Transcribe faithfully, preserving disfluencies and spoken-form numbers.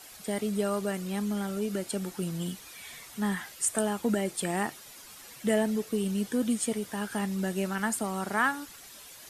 cari jawabannya melalui baca buku ini. Nah, setelah aku baca, dalam buku ini tuh diceritakan bagaimana seorang